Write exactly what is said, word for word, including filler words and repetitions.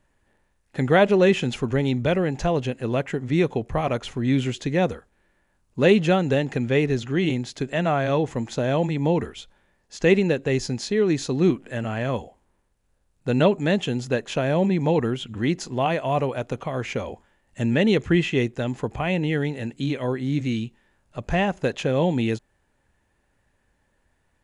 Congratulations for bringing better intelligent electric vehicle products for users together. Lei Jun then conveyed his greetings to N I O from Xiaomi Motors, stating that they sincerely salute N I O. The note mentions that Xiaomi Motors greets Li Auto at the car show, and many appreciate them for pioneering an E R E V, a path that Xiaomi is